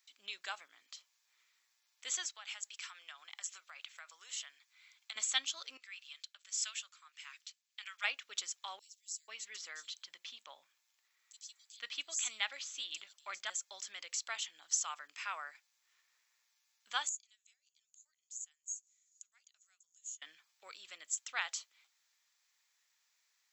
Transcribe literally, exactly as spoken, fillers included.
new government. This is what has become known as the right of revolution, an essential ingredient of the social compact, and a right which is always, always reserved to the people. The people can never cede or deny this ultimate expression of sovereign power. Thus, in a very important sense, the right of revolution, or even its threat,